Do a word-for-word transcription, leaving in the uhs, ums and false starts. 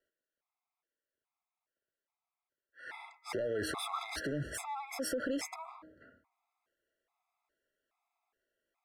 Sláva Isusu Christu.